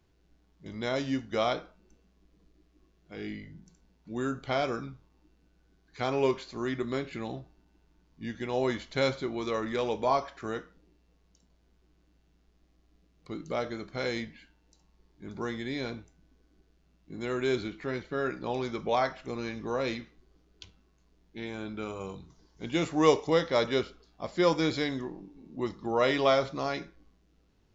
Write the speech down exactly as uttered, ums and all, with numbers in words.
And now you've got a weird pattern. Kind of looks three-dimensional. You can always test it with our yellow box trick. Put it back of the page and bring it in. And there it is. It's transparent, and only the black's going to engrave. And um, and just real quick, I just I filled this in with gray last night,